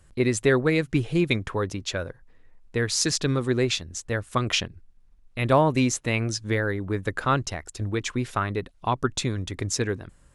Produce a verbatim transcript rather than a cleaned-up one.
It is their way of behaving towards each other, their system of relations, their function. And all these things vary with the context in which we find it opportune to consider them.